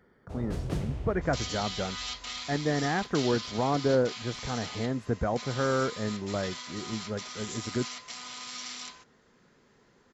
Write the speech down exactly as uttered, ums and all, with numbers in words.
cleanest thing, but it got the job done. And then afterwards, Ronda just kind of hands the belt to her, and like, it, it, like, it's a good.